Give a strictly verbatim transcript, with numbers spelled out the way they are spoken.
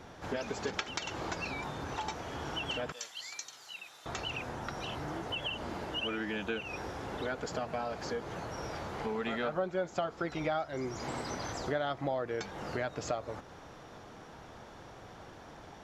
Grab the stick. Grab the... What are we gonna do? We have to stop Alex, dude. Well, where do you go? Everyone's gonna start freaking out, and we gotta have more, dude. We have to stop him.